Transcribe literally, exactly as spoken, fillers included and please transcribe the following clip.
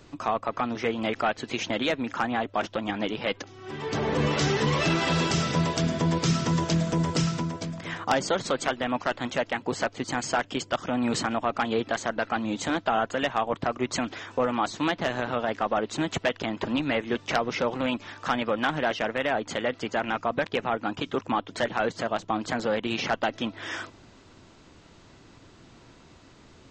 քաղաքական ուժերի ներկայացուցիչների և մի քանի այլ պաշտոնյաների հետ։ Այսօր Սոցիալ-դեմոկրատ հնչակյան կուսակցության Սարգիս Տխրյոնի ուսանողական երիտասարդական միությունը տարածել է հաղորդագրություն, որում ասվում է, թե ՀՀ ղեկավարությունը չպետք է ընդունի Մևլութ Չավուշօղլուին, քանի որ նա հրաժարվել է այցելել Ծիծեռնակաբերդ և հարգանքի տուրք մատուցել Հայոց ցեղասպանության զոհերի հիշատակին։